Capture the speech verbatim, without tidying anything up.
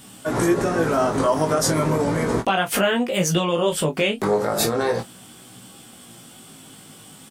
El trabajo que hacen es muy bonito. Para Frank es doloroso, ¿ok? En ocasiones